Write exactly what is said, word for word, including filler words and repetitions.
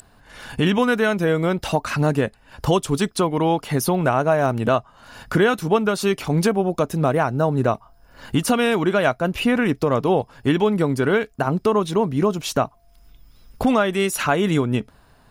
일본에 대한 대응은 더 강하게, 더 조직적으로 계속 나아가야 합니다. 그래야 두 번 다시 경제보복 같은 말이 안 나옵니다. 이참에 우리가 약간 피해를 입더라도 일본 경제를 낭떠러지로 밀어줍시다. 콩 아이디 사일이오님,